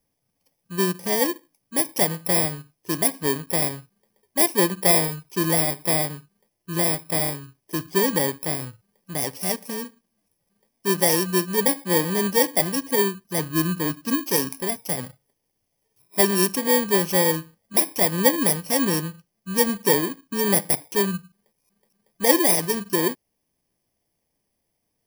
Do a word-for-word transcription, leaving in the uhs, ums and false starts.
Vì thế, bát chạm tàn thì bát vượng tàn, bát vượng tàn thì là tàn, là tàn thì chế độ tàn, đại khái thế. Vì vậy, việc đưa bát vượng lên giới Tổng Bí thư là nhiệm vụ chính trị của bát chạm. Hội nghị Trung ương vừa rồi, bát chạm nhấn mạnh khái niệm dân chủ nhưng là tập trung. Đấy là dân chủ